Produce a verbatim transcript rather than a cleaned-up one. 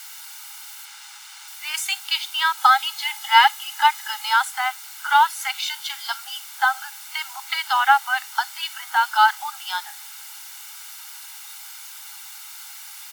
Racing किश्तियां पानी च ड्रैग गी घट्ट करने आस्तै क्रॉस सैक्शन च लम्मी, तंग ते मुट्टे तौरा पर अति वृत्ताकार होंदियां न।